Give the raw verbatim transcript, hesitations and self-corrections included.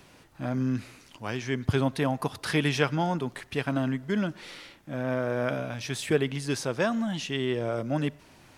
Euh, ouais, je vais me présenter encore très légèrement. Donc, Pierre-Alain Lucbulle. Euh, je suis à l'église de Saverne. J'ai euh, mon époux